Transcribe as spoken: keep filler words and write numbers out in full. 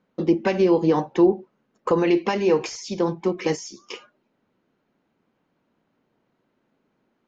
des palais orientaux comme les palais occidentaux classiques.